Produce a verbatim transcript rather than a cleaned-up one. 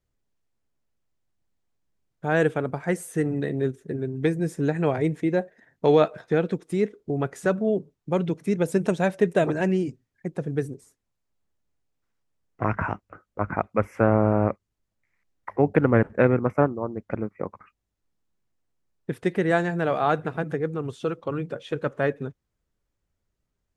عارف، انا بحس ان ان ال- ان البيزنس اللي احنا واقعين فيه ده هو اختياراته كتير ومكسبه برضو كتير، بس انت مش عارف تبدأ من انهي حتة في البيزنس. معاك حق، معاك حق، بس آه، ممكن لما نتقابل مثلا نقعد نتكلم فيه اكتر. تفتكر يعني احنا لو قعدنا حتى جبنا المستشار القانوني بتاع الشركة بتاعتنا